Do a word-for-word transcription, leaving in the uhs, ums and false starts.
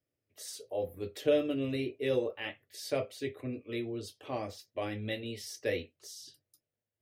of the Terminally Ill Act subsequently was passed by many states.